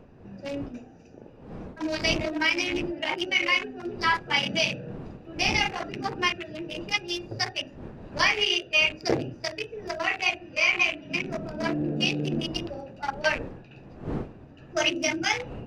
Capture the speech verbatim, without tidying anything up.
Thank you. So, like, uh, my name is Ibrahim and I'm from class five A. Today, the topic of my presentation is suffix. Why we add suffix? Suffix is a word that we add at the end of a word to change the meaning of a word. For example,